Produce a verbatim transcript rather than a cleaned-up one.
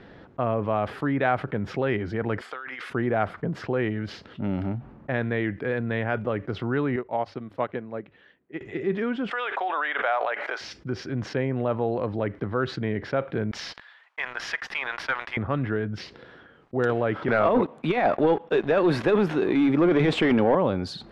of uh, freed African slaves. He had like thirty freed African slaves, mm-hmm. and they and they had like this really awesome fucking like. It, it, it was just really cool to read about like this this insane level of like diversity acceptance in the sixteen and seventeen hundreds, where like you know. Oh yeah, well that was that was the, if you look at the history of New Orleans.